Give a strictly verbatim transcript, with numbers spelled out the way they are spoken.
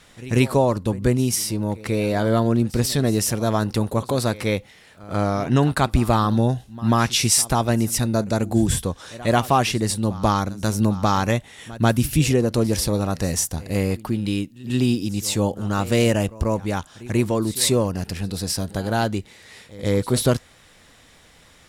Ricordo benissimo che avevamo l'impressione di essere davanti a un qualcosa che uh, non capivamo, ma ci stava iniziando a dar gusto. Era facile snobbar, da snobbare, ma difficile da toglierselo dalla testa, e quindi lì iniziò una vera e propria rivoluzione a trecentosessanta gradi. E questo articolo